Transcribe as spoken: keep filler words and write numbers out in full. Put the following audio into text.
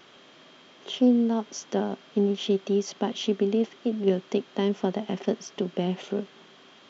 she lauds the initiatives but she believes it will take time for the efforts to bear fruit